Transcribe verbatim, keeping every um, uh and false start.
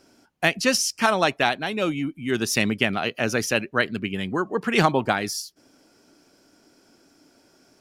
And just kind of like that. And I know you, you're the same. Again, I, as I said right in the beginning, we're we're pretty humble guys.